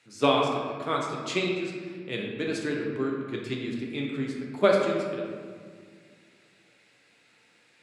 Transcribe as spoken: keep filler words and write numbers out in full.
Exhausted, the constant changes and administrative burden continues to increase the questions.